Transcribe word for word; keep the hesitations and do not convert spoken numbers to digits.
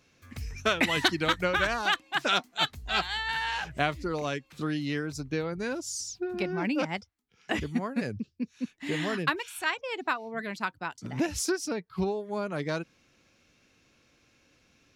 Like you don't know that. After like three years of doing this. Good morning, Ed. Good morning. Good morning. I'm excited about what we're going to talk about today. This is a cool one. I got it.